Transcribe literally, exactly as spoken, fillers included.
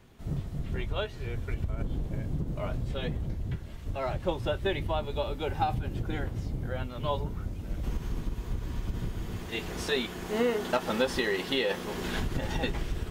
Pretty close? Yeah, pretty close. Yeah. Alright, so alright, cool. So at thirty-five we've got a good half inch clearance around the nozzle. You can see mm. up in this area here